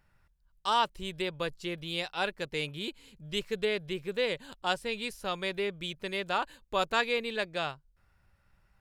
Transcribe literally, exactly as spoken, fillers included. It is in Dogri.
हाथी दे बच्चे दियें हरकतें गी दिखदे-दिखदे असें गी समें दे बीतने दा पता गै नेईं लग्गा।